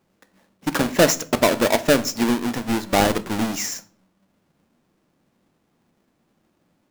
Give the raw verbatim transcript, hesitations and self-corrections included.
He confessed about the offence during interviews by the police.